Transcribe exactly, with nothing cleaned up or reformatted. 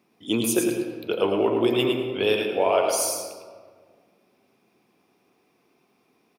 Insert the award-winning Where Was?